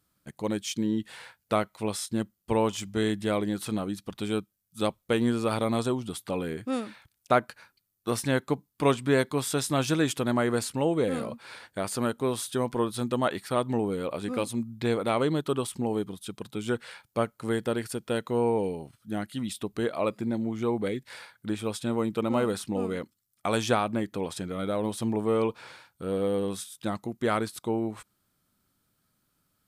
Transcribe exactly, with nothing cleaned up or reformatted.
nekonečný, tak vlastně proč by dělali něco navíc, protože za peníze za hranáře už dostali. Hmm. Tak vlastně jako proč by jako se snažili, že to nemají ve smlouvě, hmm. jo. Já jsem jako s těma producentama xkrát mluvil a říkal hmm. jsem, dávejme to do smlouvy, prostě, protože pak vy tady chcete jako nějaký výstupy, ale ty nemůžou být, když vlastně oni to nemají hmm. ve smlouvě. Hmm. Ale žádnej to vlastně. Nedávno jsem mluvil uh, s nějakou píáristkou